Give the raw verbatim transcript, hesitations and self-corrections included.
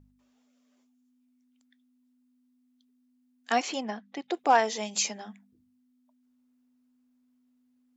афина ты тупая женщина